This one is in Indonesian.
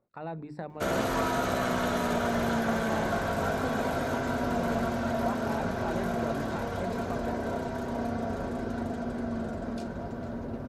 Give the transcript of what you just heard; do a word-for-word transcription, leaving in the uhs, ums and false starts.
kalian bisa melihat bahkan kalian juga bisa edit konten.